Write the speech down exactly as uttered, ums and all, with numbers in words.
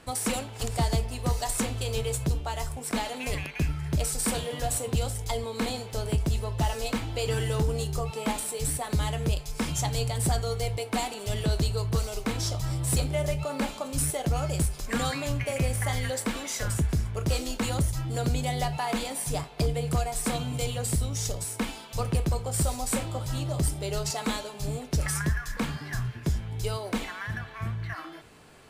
emoción en cada equivocación. ¿Quién eres tú para juzgarme? Eso solo lo hace Dios al momento de equivocarme, pero lo único que hace es amarme. Ya me he cansado de pecar y no lo digo con orgullo. Siempre reconozco mis errores, no me interesan los tuyos, porque mi Dios no mira en la apariencia, Él ve el corazón de los suyos. Porque pocos somos escogidos, pero llamados muchos. Yo